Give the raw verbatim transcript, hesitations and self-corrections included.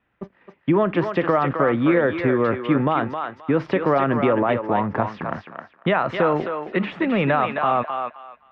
You won't just stick around for a year or two or a few months. You'll stick around and be a lifelong customer. Yeah, so interestingly enough, um,